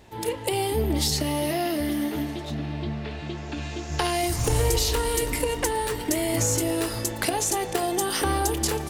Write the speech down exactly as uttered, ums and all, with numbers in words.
I wish I could miss you, 'cause I don't know how to